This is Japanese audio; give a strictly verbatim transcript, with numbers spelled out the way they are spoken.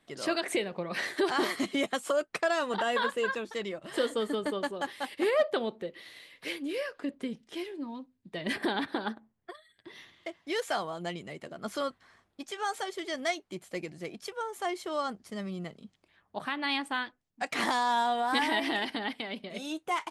けど。小学生の頃。あ、いや、そっからもうだいぶ成長してるよ。そうそうそうそうそう。えー、と思って。え、ニューヨークって行けるのみたいな。え、ゆうさんは何になりたかな？その、一番最初じゃないって言ってたけど、じゃあ一番最初はちなみに何？お花屋さん。あ、かわいい。いやいや言いたい。